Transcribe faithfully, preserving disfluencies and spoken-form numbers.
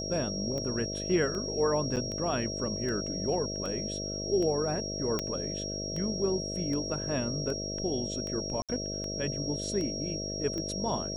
then, whether it's here or on the drive from here to your place, or at your place, you will feel the hand that pulls at your pocket, and you will see if it's mine.